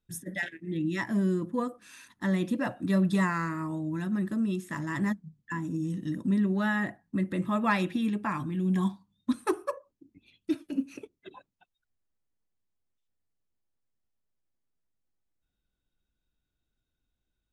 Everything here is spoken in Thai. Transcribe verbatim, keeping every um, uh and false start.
สดานอย่างเงี้ยเออพวกอะไรที่แบบยาวๆแล้วมันก็มีสาระน่าสนใจหรือไม่รู้ว่ามันเป็นเพราะวัยพี่หรือเปล่าไม่รู้เนาะ